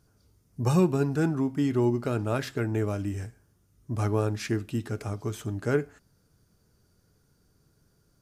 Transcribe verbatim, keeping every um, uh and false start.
भवबंधन रूपी रोग का नाश करने वाली है। भगवान शिव की कथा को सुनकर